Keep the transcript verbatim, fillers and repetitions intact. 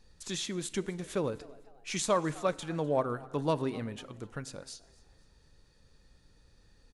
Just as she was stooping to fill it, she saw reflected in the water the lovely image of the princess.